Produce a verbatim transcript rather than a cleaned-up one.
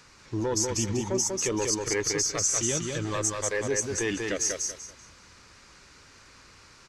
Los dibujos que los presos hacían en las paredes del casco.